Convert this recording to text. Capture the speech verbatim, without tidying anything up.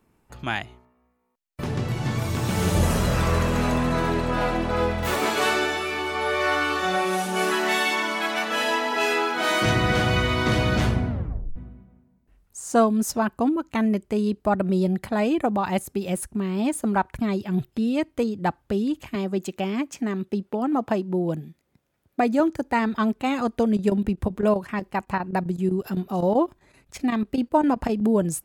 ខ្មែរសូមស្វាគមន៍មកកាន់នីតិព័ត៌មានខ្លីរបស់ เอส บี เอส ខ្មែរសម្រាប់ថ្ងៃអង្គារទីដប់ពីរខែវិច្ឆិកាឆ្នាំពីរពាន់ម្ភៃបួនបើយោងទៅតាមអង្គការឧតុនិយមពិភពលោកហៅកាត់ថា ដប៊្យូ អេម អូ ឆ្នាំពីរពាន់ម្ភៃបួនស្